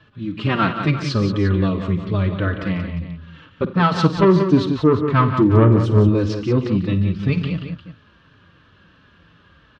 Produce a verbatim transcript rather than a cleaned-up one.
You cannot think so, dear love, replied D'Artagnan. But now suppose this poor Count de Wardes were less guilty than you think him.